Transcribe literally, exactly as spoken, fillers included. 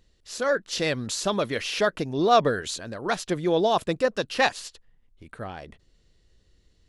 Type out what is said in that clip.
"Search him, some of you shirking lubbers, and the rest of you aloft, and get the chest," he cried.